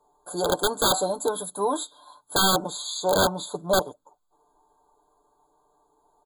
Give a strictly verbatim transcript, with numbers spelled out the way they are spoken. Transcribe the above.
خيالك انت عشان انت ما شفتوش فمش مش في دماغك.